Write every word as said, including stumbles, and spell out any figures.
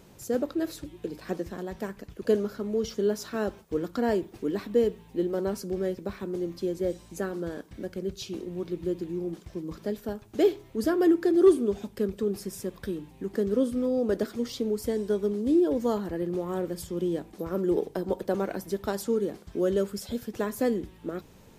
السابق نفسه اللي تحدث على كعكة لو كان ما خموش في الأصحاب والقرايب والأحباب للمناصب وما يتبعها من امتيازات، زعما ما كانتش أمور البلاد اليوم تكون مختلفة به. وزعما لو كان رزنوا حكام تونس السابقين، لو كان رزنوا ما دخلوش مساندة ضمنية وظاهرة للمعارضة السورية وعملوا مؤتمر أصدقاء سوريا ولو في صحيفة العسل مع